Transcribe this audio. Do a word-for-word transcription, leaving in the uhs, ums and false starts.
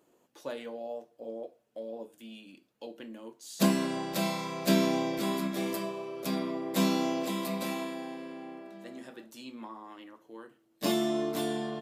play all all all of the open notes. Then you have a D minor chord.